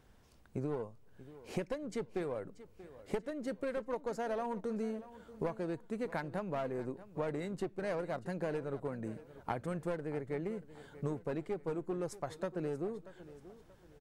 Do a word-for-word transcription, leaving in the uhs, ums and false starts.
ఇదిగో హితం చెప్పేవాడు. హితం చెప్పేటప్పుడు ఒక్కోసారి ఎలా ఉంటుంది, ఒక వ్యక్తికి కంఠం బాలేదు, వాడు ఏం చెప్పినా ఎవరికి అర్థం కాలేదు అనుకోండి, అటువంటి వాడి దగ్గరికి వెళ్ళి నువ్వు పలికే పలుకుల్లో స్పష్టత లేదు,